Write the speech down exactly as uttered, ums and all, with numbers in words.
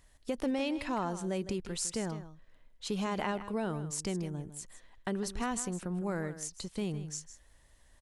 Yet the main cause lay deeper still. She had outgrown stimulants, and was passing from words to things.